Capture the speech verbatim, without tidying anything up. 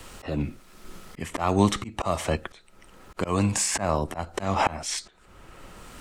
him, If thou wilt be perfect, go and sell that thou hast,